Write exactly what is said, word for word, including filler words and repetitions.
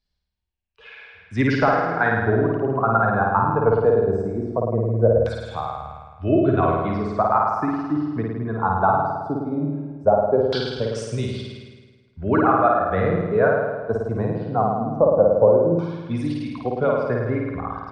Sie besteigen ein Boot, um an eine andere Stelle des Sees von Genezareth zu fahren. Wo genau Jesus beabsichtigt, mit ihnen an Land zu gehen, sagt der Schrifttext nicht. Wohl aber erwähnt er, dass die Menschen am Ufer verfolgen, wie sich die Gruppe auf den Weg macht.